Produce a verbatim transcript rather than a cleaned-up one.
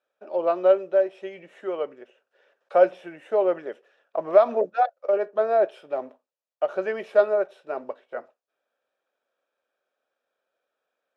olanların da şeyi düşüyor olabilir, kalitesi düşüyor olabilir. Ama ben burada öğretmenler açısından, akademisyenler açısından bakacağım.